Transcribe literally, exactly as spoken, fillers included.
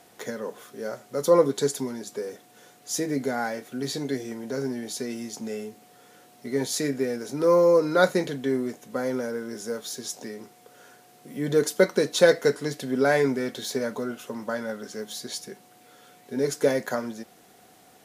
care of. Yeah, that's one of the testimonies there. See the guy, if you listen to him, he doesn't even say his name. You can see there, there's no nothing to do with binary reserve system. You'd expect a check at least to be lying there to say I got it from binary reserve system. The next guy comes in.